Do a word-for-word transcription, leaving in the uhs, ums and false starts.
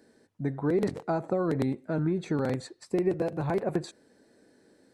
The greatest authority on meteorites stated that the height of its